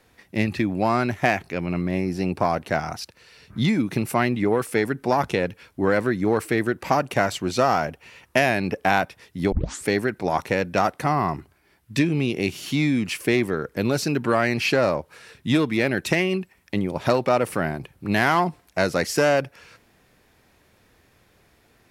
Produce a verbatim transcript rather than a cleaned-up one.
into one heck of an amazing podcast. You can find your favorite blockhead wherever your favorite podcasts reside and at your favorite blockhead dot com. Do me a huge favor and listen to Brian's show. You'll be entertained and you'll help out a friend. Now, as I said,